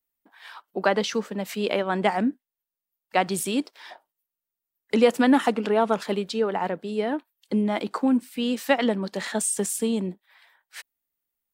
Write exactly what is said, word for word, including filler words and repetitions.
وقاعدة أشوف إنه في أيضا دعم قاعد يزيد. اللي أتمنى حق الرياضة الخليجية والعربية إنه يكون في فعلا متخصصين